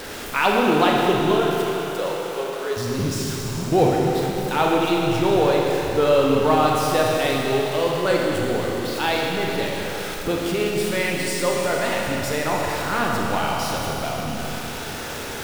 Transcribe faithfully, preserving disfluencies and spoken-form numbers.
I would like the blood though for Grizzlies Warriors. I would enjoy the LeBron-Steph angle of Lakers Warriors. I admit that. But Kings fans soaked our back, keep saying all kinds of wild stuff about